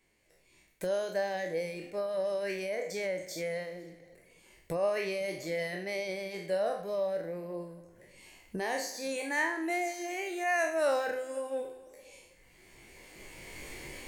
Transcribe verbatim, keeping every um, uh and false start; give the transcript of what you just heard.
To dalej pojedziecie, pojedziemy do Boru, naścinamy jaworu.